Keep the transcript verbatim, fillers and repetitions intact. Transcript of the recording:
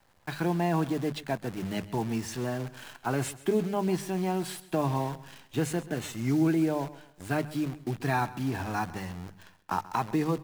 A chromého dědečka tedy nepomyslel, ale strudnomyslněl z toho, že se pes Julio zatím utrápí hladem a aby ho